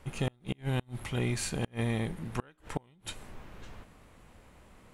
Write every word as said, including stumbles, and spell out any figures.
You can even place a breakpoint